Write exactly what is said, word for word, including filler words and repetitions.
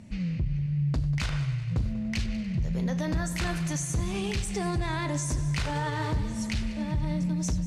There'll be nothing else left to say. Still not a surprise. Surprise, no surprise.